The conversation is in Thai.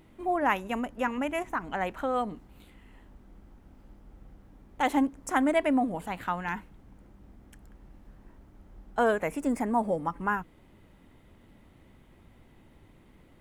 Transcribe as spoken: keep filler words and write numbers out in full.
พูดอะไรยังยังไม่ได้สั่งอะไรเพิ่มแต่ฉันฉันไม่ได้ไปโมโหใส่เขานะเออแต่ที่จริงฉันโมโหมาก